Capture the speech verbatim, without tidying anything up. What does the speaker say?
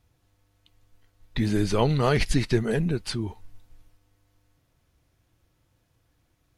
Die Saison neigt sich dem Ende zu.